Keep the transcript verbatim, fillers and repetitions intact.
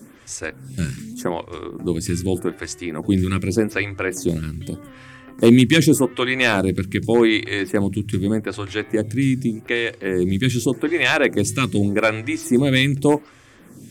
eh. diciamo, dove si è svolto il festino, quindi una presenza impressionante. E mi piace sottolineare, perché poi eh, siamo tutti ovviamente soggetti a critiche, eh, mi piace sottolineare che è stato un grandissimo evento